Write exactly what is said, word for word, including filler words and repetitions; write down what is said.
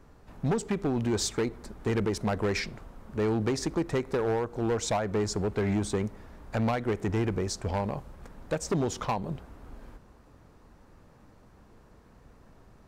Most people will do a straight database migration. They will basically take their Oracle or Sybase or what they're using and migrate the database to HANA. That's the most common.